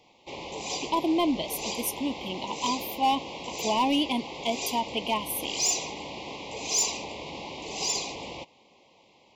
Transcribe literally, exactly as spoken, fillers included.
The other members of this grouping are Alpha Aquarii and Eta Pegasi.